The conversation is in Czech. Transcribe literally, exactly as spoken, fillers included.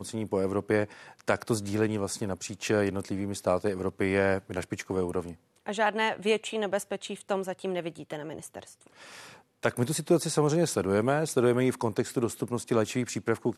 onemocnění po Evropě, tak to sdílení vlastně napříč jednotlivými státy Evropy je na špičkové úrovni. A žádné větší nebezpečí v tom zatím nevidíte na ministerstvu? Tak my tu situaci samozřejmě sledujeme. Sledujeme ji v kontextu dostupnosti léčivých přípravků,